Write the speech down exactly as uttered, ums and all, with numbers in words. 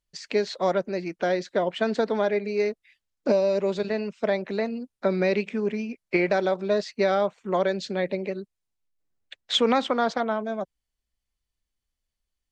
किस औरत ने जीता है? इसके ऑप्शन है तुम्हारे लिए रोजलिन फ्रैंकलिन, मैरी क्यूरी, एडा लवलेस या फ्लोरेंस नाइटिंगेल। सुना सुना सा नाम है।